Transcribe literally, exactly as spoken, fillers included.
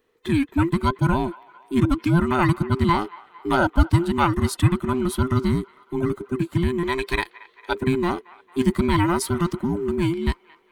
ட்ரீட்மெண்ட்டுக்கு அப்புறம் இருபத்தி ஒரு நாளுக்கு பதிலா நாற்பத்தஞ்சு நாள் ரெஸ்ட் எடுக்கணும்னு சொல்றது உங்களுக்கு பிடிக்கலன்னு நினைக்கிறேன். அப்படின்னா இதுக்கு மேல நான் சொல்றதுக்கு ஒண்ணுமே இல்லை.